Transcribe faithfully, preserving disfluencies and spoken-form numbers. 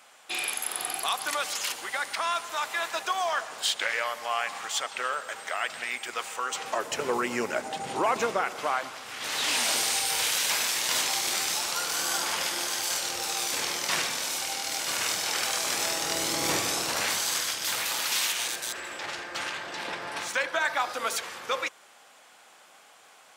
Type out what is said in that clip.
Optimus, we got Cons knocking at the door! Stay online, Perceptor, and guide me to the first artillery unit. Roger that, Prime. Stay back, Optimus! They'll be...